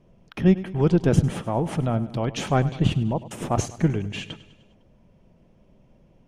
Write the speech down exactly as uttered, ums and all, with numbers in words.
Krieg wurde dessen Frau von einem deutschfeindlichen Mob fast gelyncht.